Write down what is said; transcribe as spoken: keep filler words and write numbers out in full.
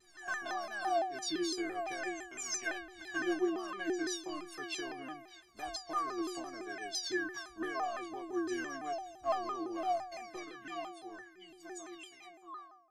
Why not? It's Easter, okay? This is good. You know, we want to make this fun for children. That's part of the fun of it, is to realize what we're dealing with. Our little uh,